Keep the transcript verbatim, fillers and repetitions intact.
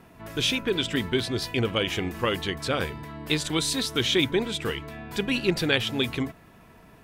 The Sheep Industry Business Innovation Project's aim is to assist the sheep industry to be internationally competitive